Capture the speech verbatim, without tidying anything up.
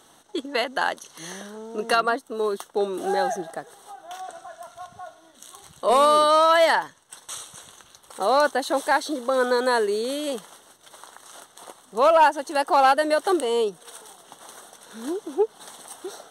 Verdade. Hum. Nunca mais tomou um melzinho de cacau. Olha! Ó, oh, tá achando um cachinho de banana ali. Vou lá, se eu tiver colado é meu também.